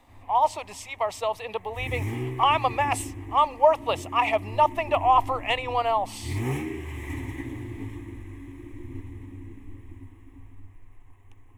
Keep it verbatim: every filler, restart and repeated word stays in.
also deceive ourselves into believing, I'm a mess, I'm worthless, I have nothing to offer anyone else.